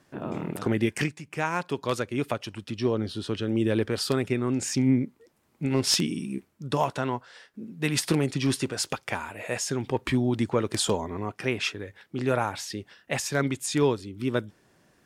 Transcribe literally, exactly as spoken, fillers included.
uh, come dire, criticato, cosa che io faccio tutti i giorni su social media, le persone che non si non si dotano degli strumenti giusti per spaccare, essere un po' più di quello che sono, no? Crescere, migliorarsi, essere ambiziosi, viva